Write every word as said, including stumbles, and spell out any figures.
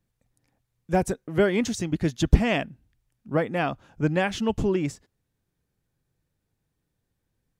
that's very interesting because Japan, right now, the national police